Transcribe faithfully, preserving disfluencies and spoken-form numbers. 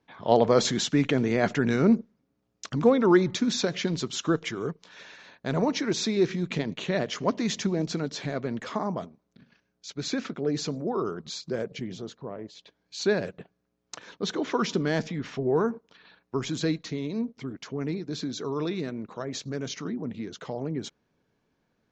all of us who speak in the afternoon. I'm going to read two sections of Scripture, and I want you to see if you can catch what these two incidents have in common, specifically some words that Jesus Christ said. Let's go first to Matthew four, verses eighteen through twenty. This is early in Christ's ministry when he is calling his